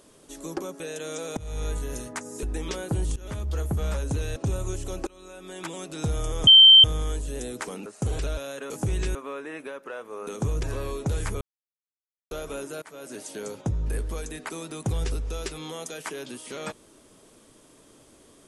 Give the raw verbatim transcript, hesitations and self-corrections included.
Desculpa per hoje, eu tenho mais um show pra fazer. Tua voz controla-me muito longe. Quando voltar, eu filho, eu vou ligar pra você. Eu vou, vou, dois, vou, só vas a fazer show. Depois de tudo, conto todo o meu cachê do show.